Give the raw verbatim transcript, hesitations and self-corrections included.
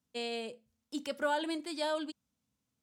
eh, y que probablemente ya olvidé